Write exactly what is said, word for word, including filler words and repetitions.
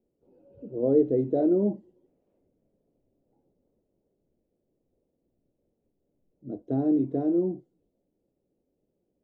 רועי, אתה איתנו? מתן איתנו?